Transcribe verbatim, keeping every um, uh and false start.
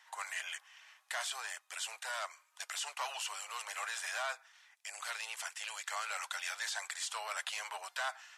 con el caso de presunta de presunto abuso de unos menores de edad en un jardín infantil ubicado en la localidad de San Cristóbal, aquí en Bogotá.